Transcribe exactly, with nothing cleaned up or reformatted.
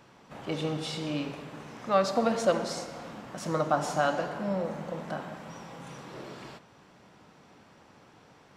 que a gente, que nós conversamos a semana passada com, com o Tá.